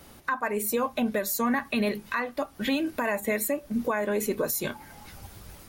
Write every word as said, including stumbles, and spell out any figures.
apareció en persona en el Alto Rin para hacerse un cuadro de situación.